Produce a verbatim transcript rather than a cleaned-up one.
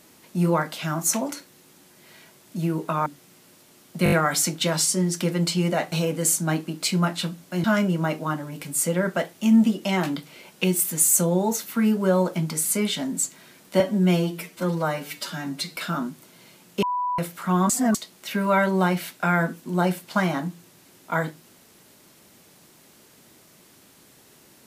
You are counseled. You are, there are suggestions given to you that, hey, this might be too much of time, you might want to reconsider. But in the end, it's the soul's free will and decisions that make the lifetime to come. If promised through our life, our life plan, our